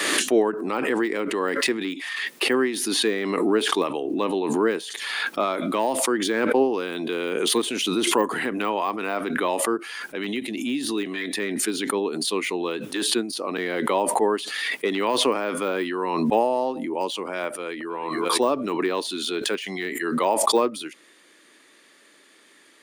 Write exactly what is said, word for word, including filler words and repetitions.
For not every outdoor activity carries the same risk level, level of risk. Uh, golf, for example, and uh, as listeners to this program know, I'm an avid golfer. I mean, you can easily maintain physical and social uh, distance on a uh, golf course, and you also have uh, your own ball. You also have uh, your own club. Nobody else is uh, touching your golf clubs. There's